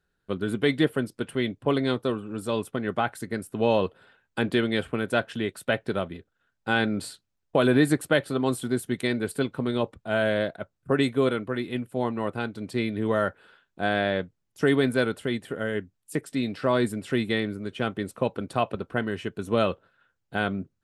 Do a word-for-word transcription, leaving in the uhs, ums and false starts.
Well, there's a big difference between pulling out those results when your back's against the wall and doing it when it's actually expected of you. And while it is expected of Munster this weekend, they're still coming up uh, a pretty good and pretty informed Northampton team who are uh, three wins out of three, th or sixteen tries in three games in the Champions Cup and top of the Premiership as well. Um,